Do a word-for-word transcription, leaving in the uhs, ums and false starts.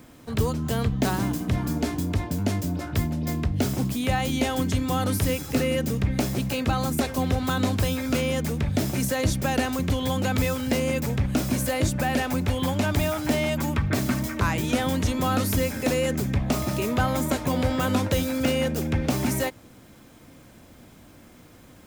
Cantar. Porque aí é onde mora o segredo, e quem balança como o mar não tem medo. E se a espera é muito longa, meu nego, e se a espera é muito longa, meu nego. Aí é onde mora o segredo, quem balança como o mar não tem medo.